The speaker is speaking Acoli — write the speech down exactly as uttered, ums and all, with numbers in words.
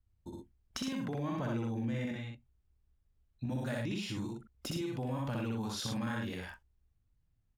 tye boma pa lobo mene. Mogadishu tye boma pa lobo Somalia.